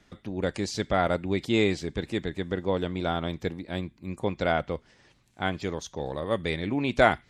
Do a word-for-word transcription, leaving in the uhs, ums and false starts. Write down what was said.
che separa due chiese. Perché? Perché Bergoglio a Milano ha, intervi- ha in- incontrato Angelo Scola. Va bene, l'unità